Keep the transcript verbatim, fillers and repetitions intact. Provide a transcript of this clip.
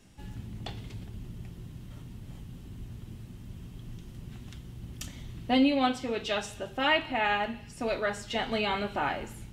Then you want to adjust the thigh pad so it rests gently on the thighs.